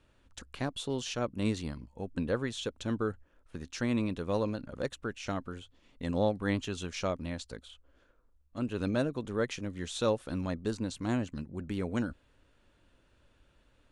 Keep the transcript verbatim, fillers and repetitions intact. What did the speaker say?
Capsules Shopnasium, opened every September for the training and development of expert shoppers in all branches of Shopnastics. Under the medical direction of yourself and my business management would be a winner.